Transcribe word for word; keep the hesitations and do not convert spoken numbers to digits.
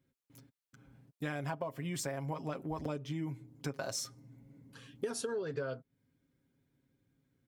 Yeah, and how about for you, Sam? What led what led you to this? Yeah, certainly, Dad.